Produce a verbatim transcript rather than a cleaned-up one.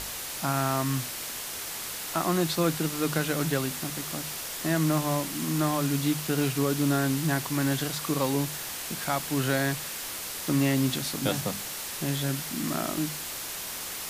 A, a on je človek, ktorý to dokáže oddeliť napríklad. Je mnoho, mnoho ľudí, ktorí už dôjdu na nejakú manažerskú rolu, chápu, že to nie je nič osobné. Jasne. Je, že